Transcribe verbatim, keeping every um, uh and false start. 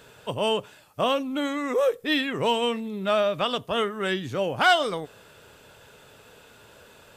Oh, a new hero, developer, hello.